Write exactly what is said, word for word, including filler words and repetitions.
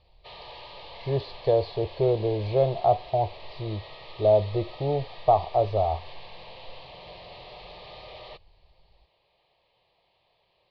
jusqu'à ce que le jeune apprenti la découvre par hasard.